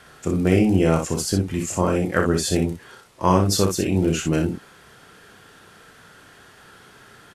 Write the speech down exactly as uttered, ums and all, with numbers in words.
the mania for simplifying everything answered the Englishman.